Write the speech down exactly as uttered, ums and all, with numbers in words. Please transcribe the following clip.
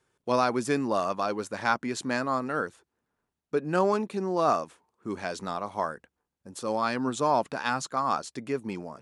While I was in love, I was the happiest man on earth. But no one can love who has not a heart, and so I am resolved to ask Oz to give me one.